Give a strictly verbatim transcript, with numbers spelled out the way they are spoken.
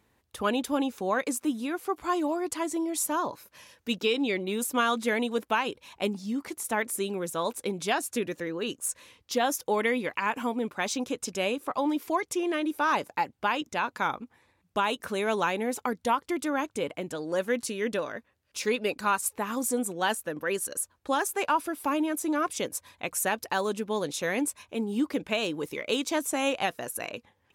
twenty twenty-four is the year for prioritizing yourself. Begin your new smile journey with Byte, and you could start seeing results in just two to three weeks. Just order your at-home impression kit today for only fourteen ninety-five at byte dot com. Byte Clear aligners are doctor-directed and delivered to your door. Treatment costs thousands less than braces. Plus, they offer financing options, accept eligible insurance, and you can pay with your H S A F S A.